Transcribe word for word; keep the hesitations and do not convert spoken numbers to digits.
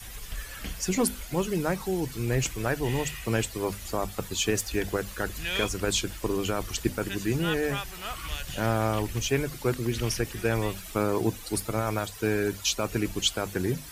Всъщност, може би най-хубавото нещо, най-вълнуващото нещо в това пътешествие, което, както ти каза, вече продължава почти пет години, е а, отношението, което виждам всеки ден в, от, от страна на нашите читатели и почитатели.